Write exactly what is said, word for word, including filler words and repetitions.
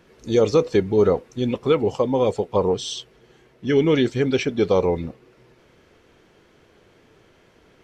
Yerẓa-d tiwwura, yenneqḍib uxxam-a ɣef uqerru-s. Yiwen ur yefhim d acu i d-iḍerrun.